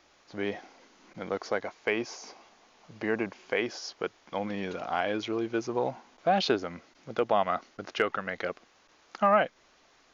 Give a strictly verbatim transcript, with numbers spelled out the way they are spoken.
to be, it looks like a face, a bearded face, but only the eye is really visible. Fascism with Obama, with Joker makeup. All right.